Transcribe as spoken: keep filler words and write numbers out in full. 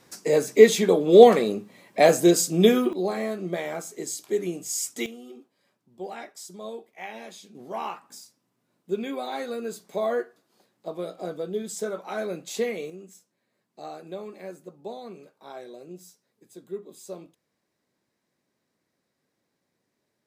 has issued a warning as this new land mass is spitting steam, black smoke, ash, and rocks. The new island is part of a, of a new set of island chains uh, known as the Bon Islands. It's a group of some